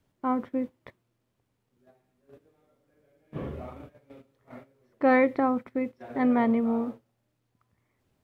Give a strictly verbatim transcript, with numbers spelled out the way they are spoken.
outfit, skirt outfits, and many more.